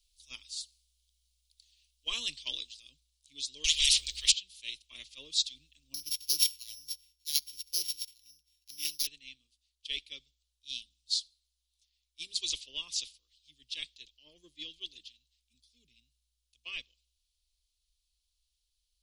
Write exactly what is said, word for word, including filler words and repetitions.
class. While in college, though, he was lured away from the Christian faith by a fellow student and one of his close friends, perhaps his closest friend, a man by the name of Jacob Eames. Eames was a philosopher. He rejected all revealed religion, including the Bible.